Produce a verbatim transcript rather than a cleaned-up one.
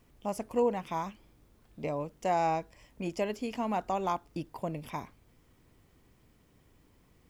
รอสักครู่นะคะเดี๋ยวจะมีเจ้าหน้าที่เข้ามาต้อนรับอีกคนหนึ่งค่ะ